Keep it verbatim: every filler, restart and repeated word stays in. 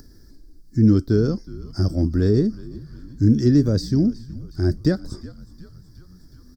Une hauteur, un remblai, une élévation, un tertre.